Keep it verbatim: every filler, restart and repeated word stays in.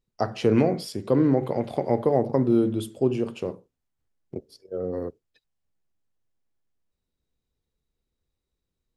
actuellement, c'est quand même enco- en train- encore en train de, de se produire, tu vois. Donc, c'est, euh,